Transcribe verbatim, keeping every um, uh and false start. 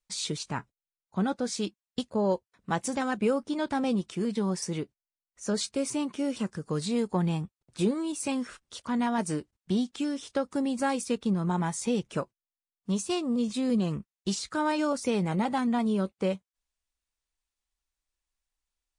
シュした。この年以降、松田は病気のために休場する。そしてせんきゅうひゃくごじゅうごねん、順位戦復帰叶わず、ビー 級一組在籍のまま逝去。にせんにじゅうねん、石川陽生七段らによって、